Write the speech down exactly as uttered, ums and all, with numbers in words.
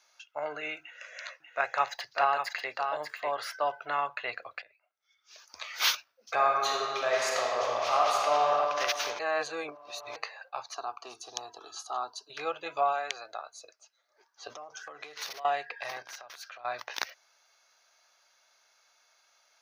only. Back after that, click on for stop now, click OK. Go to the Play Store or App Store, update it. Doing music. After updating it, restart your device and that's it. So don't forget to like and subscribe.